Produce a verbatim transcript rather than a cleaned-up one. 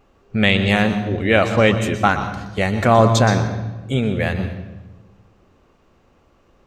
每年五月会举办延高战应援